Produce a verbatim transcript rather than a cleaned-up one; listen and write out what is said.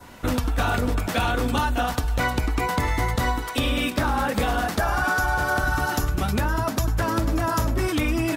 Karumata ikargata mga butang nga bilin